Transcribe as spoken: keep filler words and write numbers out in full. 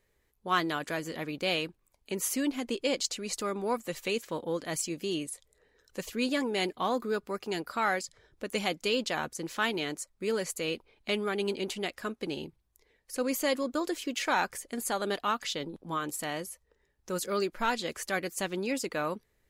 Juan now drives it every day, and soon had the itch to restore more of the faithful old S U Vs. The three young men all grew up working on cars, but they had day jobs in finance, real estate, and running an internet company. So we said, we'll build a few trucks and sell them at auction, Juan says. Those early projects started seven years ago,